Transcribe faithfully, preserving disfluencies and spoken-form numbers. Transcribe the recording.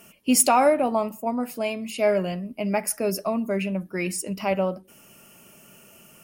He starred along former Flame Sherilyn in Mexico's own version of Grease entitled